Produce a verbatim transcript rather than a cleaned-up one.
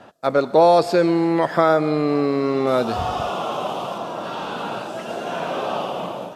أبا القاسم محمد